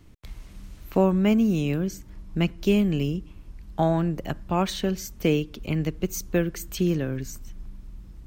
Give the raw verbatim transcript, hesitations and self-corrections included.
For many years, McGinley owned a partial stake in the Pittsburgh Steelers.